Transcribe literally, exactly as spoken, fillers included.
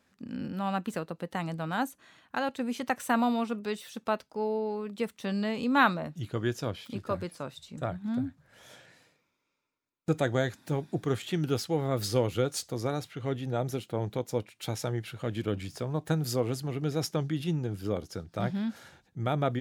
no, napisał to pytanie do nas, ale oczywiście tak samo może być w przypadku dziewczyny i mamy. I kobiecości. I kobiecości. Tak, mhm. tak. tak. No tak, bo jak to uprościmy do słowa wzorzec, to zaraz przychodzi nam, zresztą to, co czasami przychodzi rodzicom, no ten wzorzec możemy zastąpić innym wzorcem, tak? Mhm. Mama